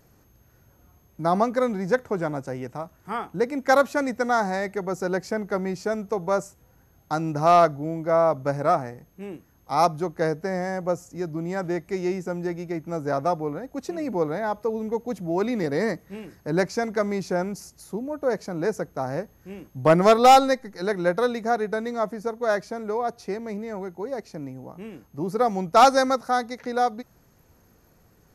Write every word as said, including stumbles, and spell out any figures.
नामांकन रिजेक्ट हो जाना चाहिए था। हाँ। लेकिन करप्शन इतना है कि बस इलेक्शन कमीशन तो बस अंधा गूंगा बहरा है। आप जो कहते हैं बस ये दुनिया देख के यही समझेगी कि इतना ज्यादा बोल रहे हैं, कुछ नहीं बोल रहे हैं आप तो, उनको कुछ बोल ही नहीं रहे हैं। इलेक्शन कमीशन सुमोटो एक्शन ले सकता है। बनवरलाल ने लेटर लिखा रिटर्निंग ऑफिसर को एक्शन लो, आज छह महीने हो गए कोई एक्शन नहीं हुआ। दूसरा, मुमताज अहमद खान के खिलाफ भी